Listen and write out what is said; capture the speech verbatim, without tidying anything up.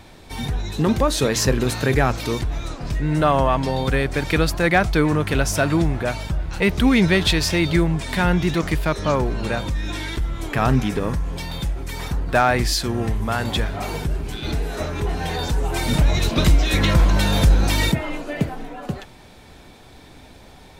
Non posso essere lo stregatto? No, amore, perché lo stregatto è uno che la sa lunga e tu invece sei di un candido che fa paura. Candido? Dai su, mangia.